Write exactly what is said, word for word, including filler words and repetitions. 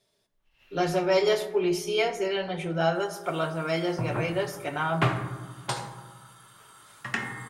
Les abelles policies eren ajudades per les abelles guerreres que anaven